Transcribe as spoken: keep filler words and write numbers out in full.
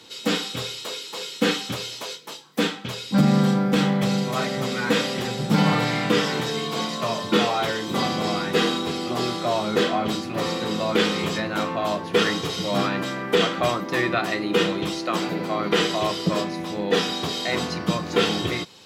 Anymore, you stumble home at half past four. Empty bottle.